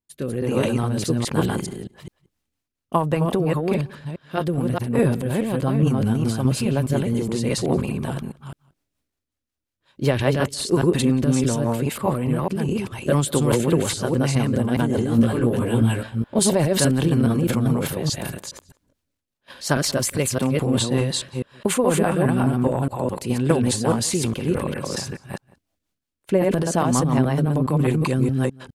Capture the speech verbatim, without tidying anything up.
Större delen av hennes vuxna liv. Av Bengt-Åke hade hon ett överflöd av minnen som hela tiden gjorde sig påminda. Hjärtats upprymda slag fick Karin att le, där hon stod och flåsade med händerna under låren och svetten rinnande ifrån hårfästet. Sakta sträckte hon på sig och förde armarna bakåt i en långsam cirkelrörelse. Flätade samman henne bakom ryggen